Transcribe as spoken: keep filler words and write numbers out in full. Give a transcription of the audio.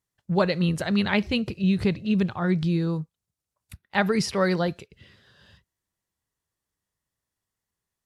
what it means. I mean, I think you could even argue every story, like